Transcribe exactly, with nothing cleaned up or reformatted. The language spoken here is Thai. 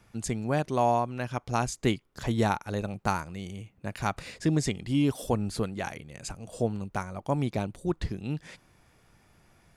สิ่งแวดล้อมนะครับพลาสติกขยะอะไรต่างๆนี้นะครับซึ่งเป็นสิ่งที่คนส่วนใหญ่เนี่ยสังคมต่างๆแล้วก็มีการพูดถึง